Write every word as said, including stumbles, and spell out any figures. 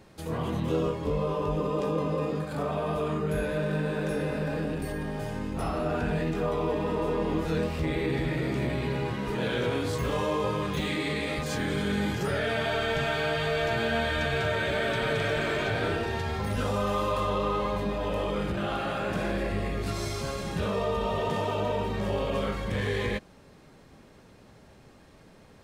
From the book I read, I know the King. There's no need to dread. No more night, no more pain.